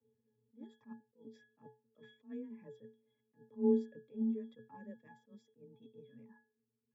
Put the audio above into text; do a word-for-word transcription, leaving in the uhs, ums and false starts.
This tug boats up a fire hazard and pose a danger to other vessels in the area.